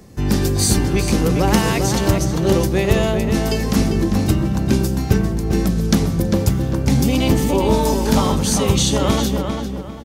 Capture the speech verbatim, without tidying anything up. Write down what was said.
So we can relax just a little bit. Meaningful conversation.